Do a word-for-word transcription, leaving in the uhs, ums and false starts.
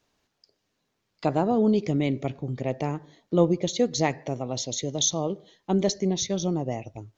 Quedava únicament per concretar la ubicació exacta de l'estació de sol amb destinació zona verda.